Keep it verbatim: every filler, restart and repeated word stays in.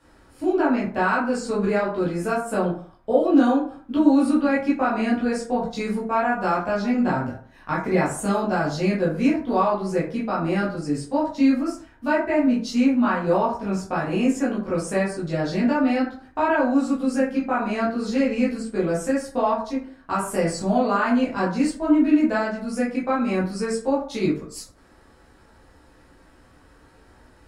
fundamentadas sobre autorização ou não do uso do equipamento esportivo para a data agendada. A criação da agenda virtual dos equipamentos esportivos vai permitir maior transparência no processo de agendamento para uso dos equipamentos geridos pela Cesporte, acesso online à disponibilidade dos equipamentos esportivos.